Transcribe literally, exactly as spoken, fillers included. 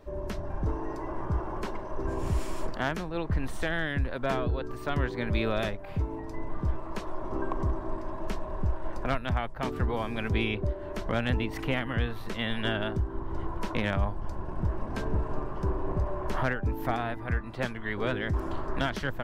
I'm a little concerned about what the summer's gonna be like. I don't know how comfortable I'm gonna be running these cameras in, uh, you know, one hundred five, one hundred ten degree weather. Not sure if I'm